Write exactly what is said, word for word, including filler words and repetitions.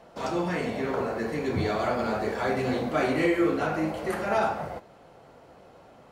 窓範囲に広くなって手首柔らかくなって回転がいっぱい入れるようになってきてから